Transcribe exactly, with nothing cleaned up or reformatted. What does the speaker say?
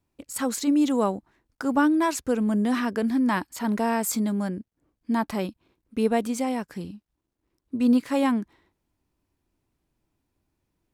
सावस्रि मिरुआव गोबां नार्सफोर मोन्नो हागोन होन्ना सानगासिनोमोन, नाथाय बेबादि जायाखै। बिनिखाय आं